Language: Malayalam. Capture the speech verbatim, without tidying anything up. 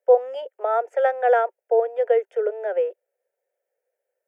പൊങ്ങി മാംസളങ്ങളാം പോഞ്ഞുകൾ ചുളുങ്ങവേ.